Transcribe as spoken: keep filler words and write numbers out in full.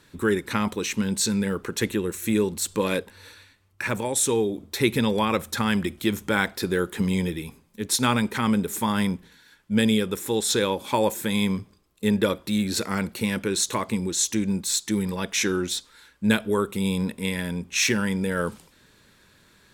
great accomplishments in their particular fields, but have also taken a lot of time to give back to their community. It's not uncommon to find many of the Full Sail Hall of Fame inductees on campus talking with students, doing lectures, networking, and sharing their